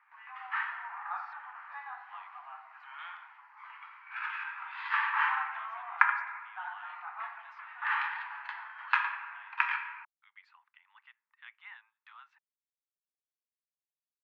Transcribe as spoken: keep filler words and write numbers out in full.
Ubisoft game, like it again does